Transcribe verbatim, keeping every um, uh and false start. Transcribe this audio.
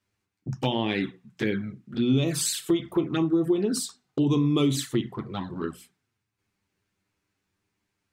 by the less frequent number of winners or the most frequent number of